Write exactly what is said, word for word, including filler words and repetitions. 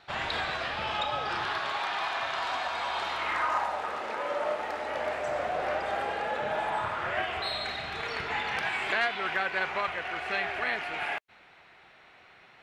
Adler got that bucket for Saint Francis.